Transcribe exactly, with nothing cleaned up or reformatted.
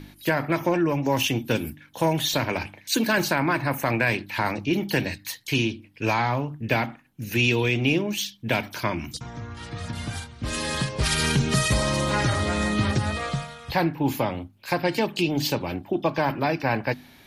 จากนครหลวงวอชิงตันของสหรัฐซึ่งท่านสามารถรับฟังได้ทางอินเทอร์เน็ตที่ ลาว ดอท วี โอ เอ นิวส์ ดอท คอม ท่านผู้ฟังข้าพเจ้ากิ่งสวรรค์ผู้ประกาศรายการ